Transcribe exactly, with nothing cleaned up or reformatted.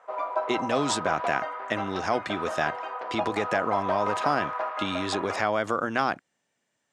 It knows about that and will help you with that. People get that wrong all the time. Do you use it with however or not?